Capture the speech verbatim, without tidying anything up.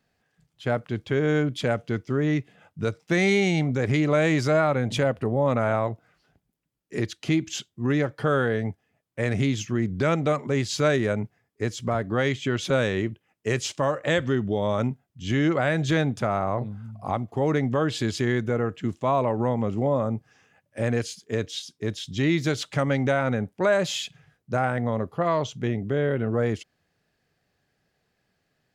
Chapter two, chapter three, the theme that he lays out in chapter one, Al, it keeps reoccurring, and he's redundantly saying, it's by grace you're saved. It's for everyone, Jew and Gentile. Mm-hmm. I'm quoting verses here that are to follow Romans one, and it's it's it's Jesus coming down in flesh, dying on a cross, being buried and raised.